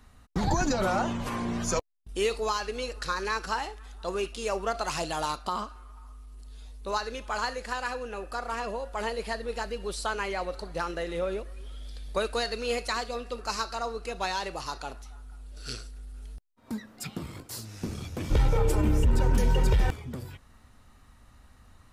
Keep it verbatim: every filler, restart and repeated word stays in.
रुको जरा। एक आदमी खाना खाए तो वो की औरत रहा लड़ाका, तो आदमी पढ़ा लिखा रहा है, वो नौकर रहा हो, पढ़े लिखे आदमी का आदमी गुस्सा नहीं आवत, खूब ध्यान दे ले हो यो। कोई कोई आदमी है चाहे जो हम तुम कहा करो उसके बयार बहा करते।